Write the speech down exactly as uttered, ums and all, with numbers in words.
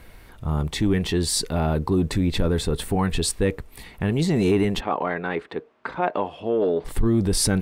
um, two inches uh, glued to each other, so it's four inches thick. And I'm using the eight inch hot wire knife to cut a hole through the center